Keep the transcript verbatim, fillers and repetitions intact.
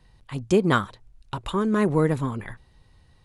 I did not, upon my word of honor.